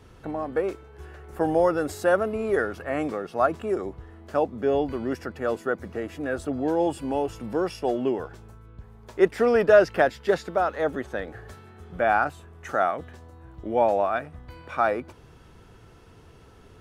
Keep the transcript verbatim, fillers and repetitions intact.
Come on bait. For more than seventy years, anglers like you help build the Rooster Tail's reputation as the world's most versatile lure. It truly does catch just about everything. Bass, trout, walleye, pike,